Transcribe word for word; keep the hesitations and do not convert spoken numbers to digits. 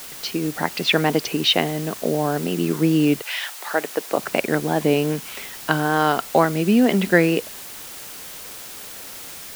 to practice your meditation, or maybe read part of the book that you're loving, uh, or maybe you integrate